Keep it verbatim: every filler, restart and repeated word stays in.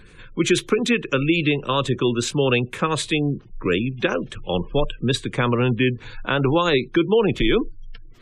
which has printed a leading article this morning casting grave doubt on what Mister Cameron did and why. Good morning to you.